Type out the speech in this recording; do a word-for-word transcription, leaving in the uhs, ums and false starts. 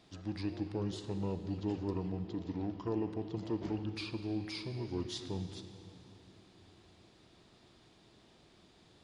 z budżetu państwa na budowę, remonty dróg, ale potem te drogi trzeba utrzymywać, stąd